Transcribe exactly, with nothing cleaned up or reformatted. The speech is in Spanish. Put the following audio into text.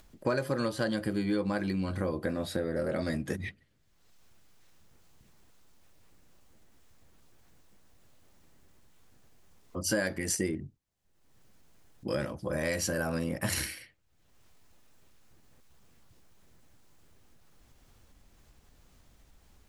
¿Cuáles fueron los años que vivió Marilyn Monroe? Que no sé verdaderamente. O sea que sí. Bueno, pues esa era mía.